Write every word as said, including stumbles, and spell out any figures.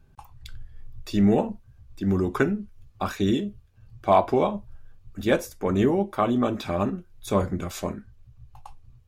Timor, die Molukken, Aceh, Papua und jetzt Borneo, Kalimantan zeugen davon.